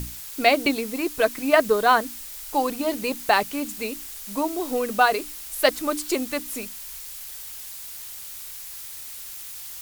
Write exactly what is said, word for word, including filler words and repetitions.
ਮੈਂ ਡਿਲੀਵਰੀ ਪ੍ਰਕਿਰਿਆ ਦੌਰਾਨ ਕੋਰੀਅਰ ਦੇ ਪੈਕੇਜ ਦੇ ਗੁੰਮ ਹੋਣ ਬਾਰੇ ਸੱਚਮੁੱਚ ਚਿੰਤਤ ਸੀ।